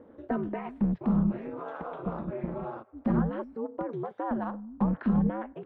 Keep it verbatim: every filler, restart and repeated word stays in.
The best, डाला super मसाला और खाना